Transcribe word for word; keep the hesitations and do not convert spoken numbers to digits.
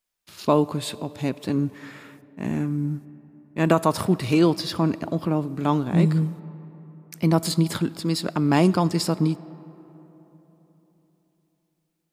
focus op hebt. En um, ja, dat dat goed heelt is gewoon ongelooflijk belangrijk. Mm-hmm. En dat is niet, tenminste aan mijn kant is dat niet